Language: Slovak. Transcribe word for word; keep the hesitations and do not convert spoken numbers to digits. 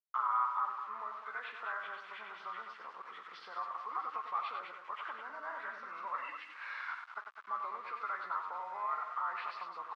A, a môj vtedajší frajer, že je strašne zložen si robotu, že proste rob. A furt ma do toho tlačil, že počkaj, ne, ne, ne, že chcem tvoriť. Tak ma donúčil teda ísť na pohovor a išla som do